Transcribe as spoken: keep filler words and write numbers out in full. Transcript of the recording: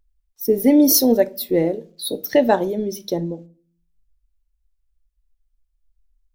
Ses émissions actuelles sont très variées musicalement.